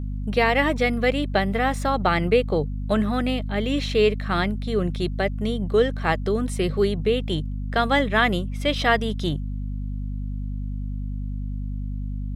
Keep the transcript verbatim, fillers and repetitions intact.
ग्यारह जनवरी पंद्रह सौ बानवे को, उन्होंने अली शेर खान की उनकी पत्नी गुल खातून से हुई बेटी, कंवल रानी से शादी की।